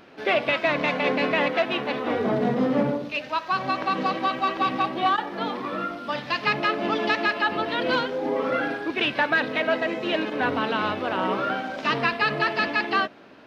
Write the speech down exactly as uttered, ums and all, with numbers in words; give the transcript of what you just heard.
Che, che, che, che, che, che, che dices tú? Que cuac, cuac, cuac, cuac, cuac, cuac, cuac, cuac, cuac, cuando volcacaca, volcacaca, por los dos. Grita más que no te entiendo una palabra. Caca, caca, caca, caca.